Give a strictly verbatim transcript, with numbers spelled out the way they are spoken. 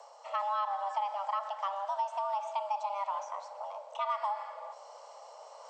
Manualul nostru etnografic al Moldovei este unul extrem de generos, aș spune. Chiar dacă